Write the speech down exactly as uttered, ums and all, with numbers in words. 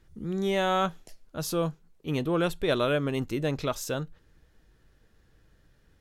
Nja, alltså, inga dåliga spelare, men inte i den klassen.